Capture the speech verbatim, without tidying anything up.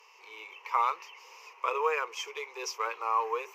you can't. By the way, I'm shooting this right now with